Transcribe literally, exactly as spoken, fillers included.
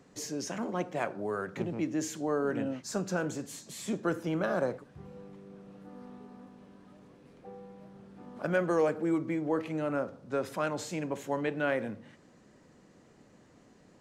This is, I don't like that word. Could mm-hmm. it be this word? Yeah. And sometimes it's super thematic. I remember, like, we would be working on a, the final scene of Before Midnight, and